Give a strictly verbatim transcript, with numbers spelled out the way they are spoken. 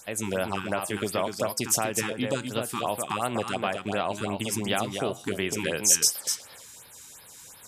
Reisende haben dafür gesorgt, dass die Zahl der Übergriffe auf Bahnmitarbeitende auch in diesem Jahr hoch gewesen ist.